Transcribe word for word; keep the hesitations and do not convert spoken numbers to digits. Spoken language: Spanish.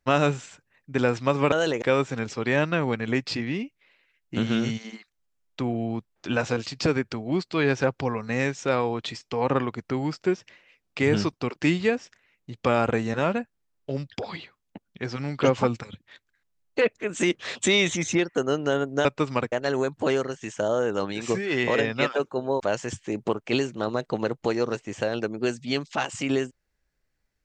más, de las más Nada legal. baratas en el Soriana o en el H E B Ujú. y tu, la salchicha de tu gusto, ya sea polonesa o chistorra, lo que tú gustes, Ujú. queso, tortillas y para rellenar, un pollo. Eso nunca va a faltar. Sí, sí, sí, cierto, ¿no? No, no Patas marcadas. gana el buen pollo rostizado de domingo. Ahora Sí, no. entiendo cómo vas, este, por qué les mama comer pollo rostizado el domingo. Es bien fácil, es